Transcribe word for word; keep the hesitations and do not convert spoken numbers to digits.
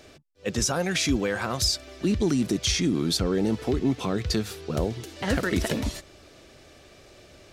At Designer Shoe Warehouse, we believe that shoes are an important part of, well, everything. everything.